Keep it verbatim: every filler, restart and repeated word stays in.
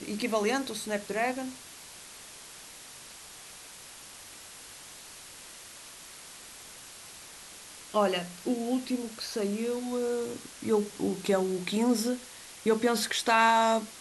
equivalente, o Snapdragon. Olha, o último que saiu, eh, eu, o que é o quinze, eu penso que está